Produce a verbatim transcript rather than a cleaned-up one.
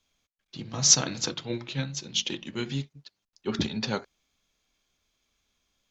Die Masse eines Atomkerns entsteht überwiegend durch die Interaktion